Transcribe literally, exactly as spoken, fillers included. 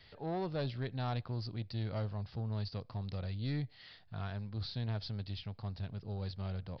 all of those written articles that we do over on full noise dot com dot A U, uh, and we'll soon have some additional content with always moto dot